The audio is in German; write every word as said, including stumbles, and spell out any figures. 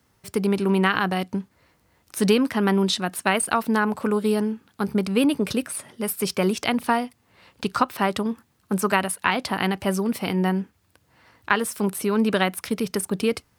die mit Luminar arbeiten. Zudem kann man nun Schwarz-Weiß-Aufnahmen kolorieren und mit wenigen Klicks lässt sich der Lichteinfall, die Kopfhaltung und sogar das Alter einer Person verändern. Alles Funktionen, die bereits kritisch diskutiert